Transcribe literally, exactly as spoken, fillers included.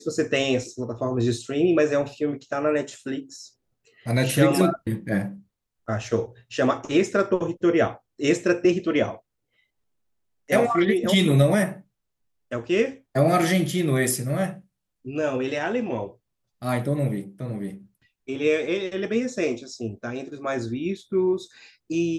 se você tem essas plataformas de streaming, mas é um filme que está na Netflix. A Netflix chama... é. Ah, show. Chama Extraterritorial. Extraterritorial. É, é um, um argentino, é um... não é? É o quê? É um argentino esse, não é? Não, ele é alemão. Ah, então não vi, então não vi. Ele é, ele é bem recente, assim, tá entre os mais vistos. E